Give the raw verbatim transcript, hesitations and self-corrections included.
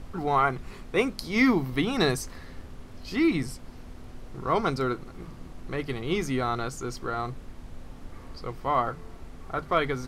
one. Thank you, Venus. Jeez. Romans are making it easy on us this round so far. That's probably because